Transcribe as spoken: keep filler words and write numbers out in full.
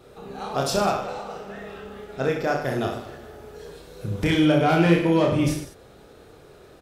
अच्छा, अरे क्या कहना, दिल लगाने को अभी